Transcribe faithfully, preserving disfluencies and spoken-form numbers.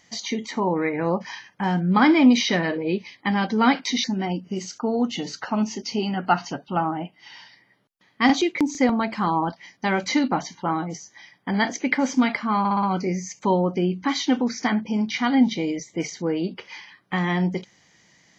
tutorial. Um, my name is Shirley and I'd like to make this gorgeous concertina butterfly. As you can see on my card, there are two butterflies, and that's because my card is for the Fashionable Stampin' Challenges this week, and the